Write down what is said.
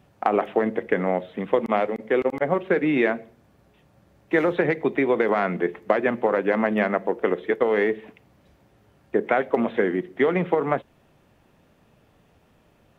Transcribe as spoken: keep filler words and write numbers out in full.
a las fuentes que nos informaron que lo mejor sería que los ejecutivos de Bandes vayan por allá mañana, porque lo cierto es que tal como se virtió la información,